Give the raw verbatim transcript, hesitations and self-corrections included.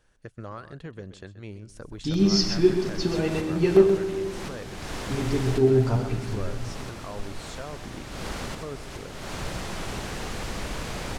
Dies führte zu einer Irre mit dem Domkapitel.